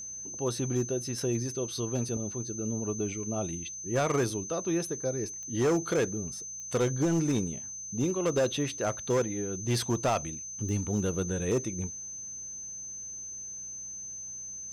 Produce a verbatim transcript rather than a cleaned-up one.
posibilității să existe o subvenție în funcție de numărul de jurnaliști. Iar rezultatul este care este. Eu cred însă, trăgând linie, dincolo de acești actori discutabili din punct de vedere etic, din